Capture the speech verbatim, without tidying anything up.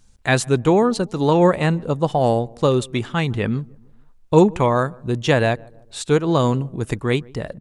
As the doors at the lower end of the hall closed behind him, Otar the Jeddak stood alone with the great dead.